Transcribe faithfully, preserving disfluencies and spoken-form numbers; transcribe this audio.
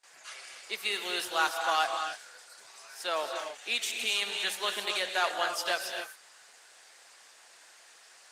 if you lose last spot. So each team just looking to get that one step